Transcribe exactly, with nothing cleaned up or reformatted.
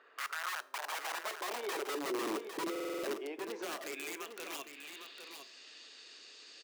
ඒක නිසා පිළිවක් කරනවා.